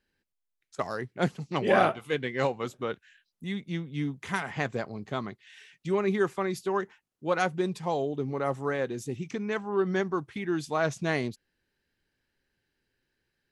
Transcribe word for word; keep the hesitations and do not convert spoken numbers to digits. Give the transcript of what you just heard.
Sorry, I don't know why yeah. I'm defending Elvis, but you you you kind of have that one coming. Do you want to hear a funny story? What I've been told and what I've read is that he could never remember Peter's last name.